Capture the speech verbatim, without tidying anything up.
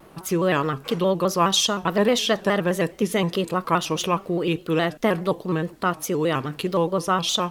akciójának kidolgozása, a Veresre tervezett tizenkét lakásos lakóépület tervdokumentációjának kidolgozása,